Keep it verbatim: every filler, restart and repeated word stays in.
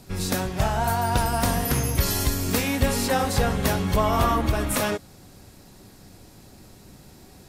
相爱，你的笑像阳光般灿烂。